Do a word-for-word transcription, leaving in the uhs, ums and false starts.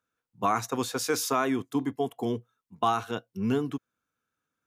Basta você acessar youtube ponto com barra Nando.